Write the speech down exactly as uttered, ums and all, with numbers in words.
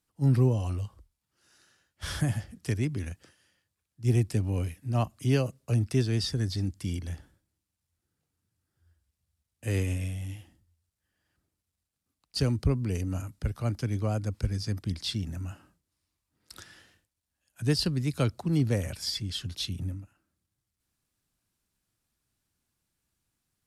un ruolo. Terribile. Direte voi, no, io ho inteso essere gentile. E c'è un problema per quanto riguarda per esempio il cinema. Adesso vi dico alcuni versi sul cinema.